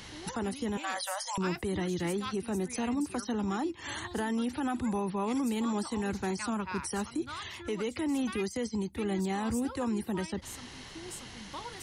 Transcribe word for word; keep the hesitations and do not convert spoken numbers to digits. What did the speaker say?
Fanafiana mopera iray efa miatsara moa ny fahasalamany raha ny fanampim-baovao no meny Monseigneur Vincent Rakotsafy, évêque ny diocèse ny Tolaniaro teo amin'ny fandraisam